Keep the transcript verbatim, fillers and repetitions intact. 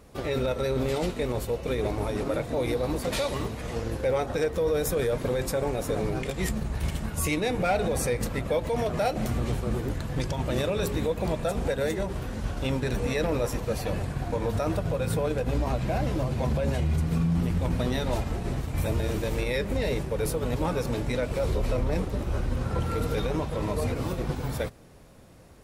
En la reunión que nosotros íbamos a llevar a cabo, llevamos a cabo, ¿no? Pero antes de todo eso ya aprovecharon a hacer una entrevista. Sin embargo, se explicó como tal, mi compañero le explicó como tal, pero ellos invirtieron la situación. Por lo tanto, por eso hoy venimos acá y nos acompañan mis compañeros de mi, de mi etnia, y por eso venimos a desmentir acá totalmente, porque ustedes nos conocen, ¿no? O sea,